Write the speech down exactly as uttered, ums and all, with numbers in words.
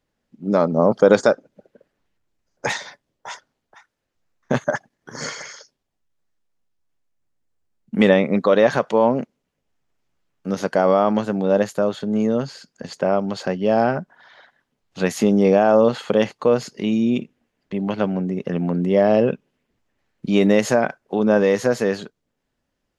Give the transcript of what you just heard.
No, no, pero está. Mira, en, en Corea, Japón, nos acabábamos de mudar a Estados Unidos, estábamos allá, recién llegados, frescos, y vimos la mundi- el mundial. Y en esa, una de esas es